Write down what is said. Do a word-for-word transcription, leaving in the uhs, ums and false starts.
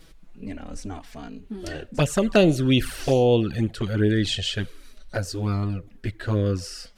you know, it's not fun. Mm. But, but sometimes we fall into a relationship as well because